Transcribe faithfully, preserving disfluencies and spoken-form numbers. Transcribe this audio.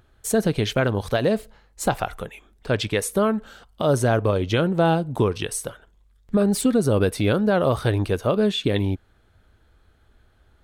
سه تا کشور مختلف سفر کنیم: تاجیکستان، آذربایجان و گرجستان. منصور ضابطیان در آخرین کتابش یعنی